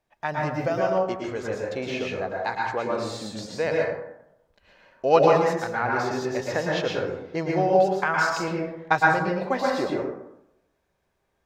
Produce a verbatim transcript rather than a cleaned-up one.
and develop a presentation that actually suits them. Audience analysis essentially involves asking as many questions